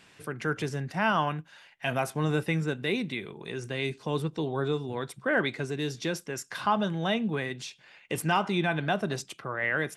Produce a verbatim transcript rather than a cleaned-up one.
different churches in town, and that's one of the things that they do, is they close with the words of the Lord's Prayer, because it is just this common language. It's not the United Methodist prayer. It's